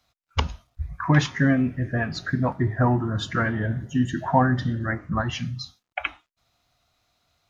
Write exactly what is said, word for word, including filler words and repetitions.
Equestrian events could not be held in Australia due to quarantine regulations.